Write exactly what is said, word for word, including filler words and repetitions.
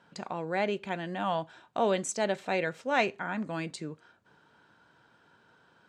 to already kind of know, oh, instead of fight or flight, I'm going to